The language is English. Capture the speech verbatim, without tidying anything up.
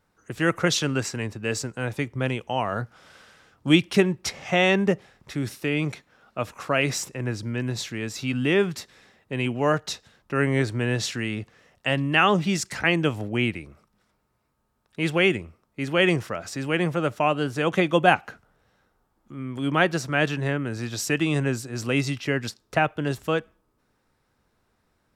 if you're a Christian listening to this, and I think many are, we can tend to think of Christ and his ministry as he lived and he worked during his ministry, and now he's kind of waiting. He's waiting. He's waiting for us. He's waiting for the Father to say, okay, go back. We might just imagine him as he's just sitting in his, his lazy chair, just tapping his foot.